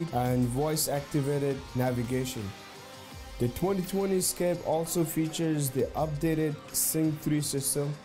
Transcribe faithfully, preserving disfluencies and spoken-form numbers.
and voice-activated navigation. The twenty twenty Escape also features the updated Sync three system